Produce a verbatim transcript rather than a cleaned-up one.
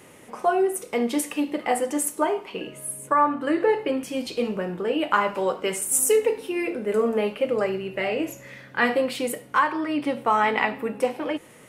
closed and just keep it as a display piece. From Bluebird Vintage in Wembley, I bought this super cute little naked lady vase. I think she's utterly divine. I would definitely